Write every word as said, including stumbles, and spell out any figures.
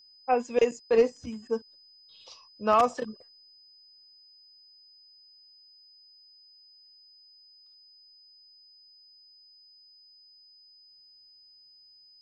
Às vezes precisa. Nossa,